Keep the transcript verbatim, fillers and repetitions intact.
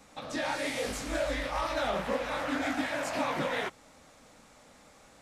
Daddy, it's Liliana from After Me Dance Company.